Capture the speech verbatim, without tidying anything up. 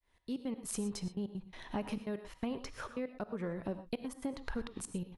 Even it seemed to me I could note a faint, clear odor of innocent potency